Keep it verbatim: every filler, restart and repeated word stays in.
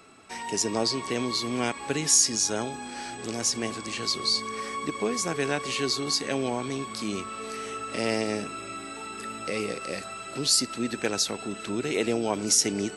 Quer dizer, nós não temos uma precisão do nascimento de Jesus. Depois, na verdade, Jesus é um homem que é, é, é constituído pela sua cultura, ele é um homem semita,